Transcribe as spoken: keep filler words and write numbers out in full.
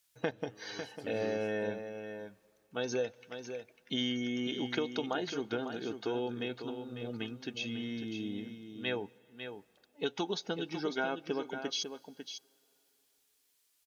é... Mas é, mas é. E, e o que eu tô mais jogando, mais eu tô jogando, meio que num momento de... Meu, meu... Eu tô gostando eu tô de jogar, gostando de pela, jogar competi... pela competição.